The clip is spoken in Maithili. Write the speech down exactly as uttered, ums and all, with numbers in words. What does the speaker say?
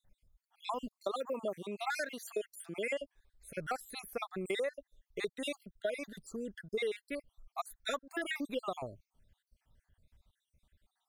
हम क्लब महिंद्रा रिसोर्ट्स में सदस्य संगे एक एक पैघ छूट देख स्तब्ध रहि गेलहुँ।